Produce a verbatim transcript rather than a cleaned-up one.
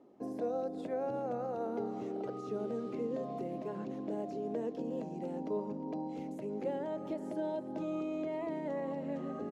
어쩌면 그때가 마지막이라고 생각했었기에